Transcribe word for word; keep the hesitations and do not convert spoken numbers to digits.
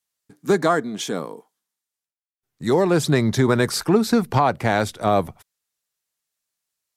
The Garden Show. You're listening to an exclusive podcast of